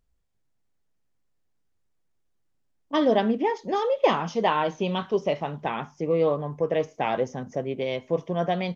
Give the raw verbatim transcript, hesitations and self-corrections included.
Allora, mi piace, no, mi piace, dai, sì, ma tu sei fantastico, io non potrei stare senza di te. Fortunatamente